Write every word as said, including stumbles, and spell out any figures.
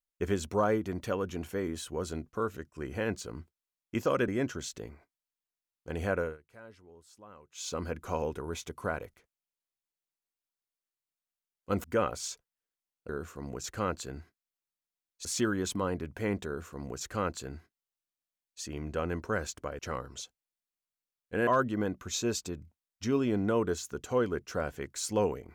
If his bright, intelligent face wasn't perfectly handsome, he thought it interesting, and he had a casual slouch some had called aristocratic. And Gus, from Wisconsin, a serious-minded painter from Wisconsin, seemed unimpressed by charms. And an argument persisted. Julian noticed the toilet traffic slowing,